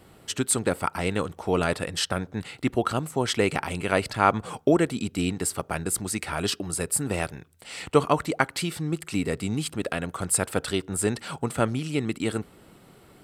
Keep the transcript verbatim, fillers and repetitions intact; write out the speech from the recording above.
Stützung der Vereine und Chorleiter entstanden, die Programmvorschläge eingereicht haben oder die Ideen des Verbandes musikalisch umsetzen werden. Doch auch die aktiven Mitglieder, die nicht mit einem Konzert vertreten sind, und Familien mit ihren